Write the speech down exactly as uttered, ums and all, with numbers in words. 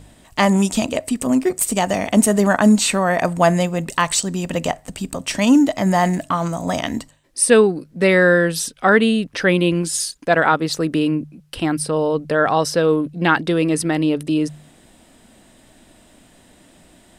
and we can't get people in groups together. And so they were unsure of when they would actually be able to get the people trained and then on the land. So there's already trainings that are obviously being canceled. They're also not doing as many of these.